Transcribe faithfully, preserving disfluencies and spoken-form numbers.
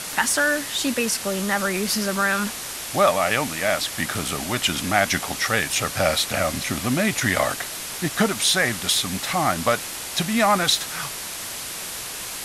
Professor, she basically never uses a broom. Well, I only ask because a witch's magical traits are passed down through the matriarch. It could have saved us some time, but to be honest,